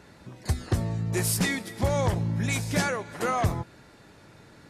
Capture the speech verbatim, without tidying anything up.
Det är slut på blickar och bra.